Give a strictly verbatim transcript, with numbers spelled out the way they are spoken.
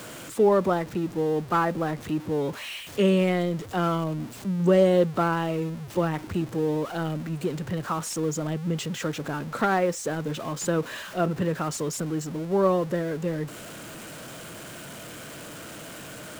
for Black people, by Black people, and um, led by Black people. Um, you get into Pentecostalism. I mentioned Church of God in Christ. Uh, there's also uh, the Pentecostal Assemblies of the World. There, there.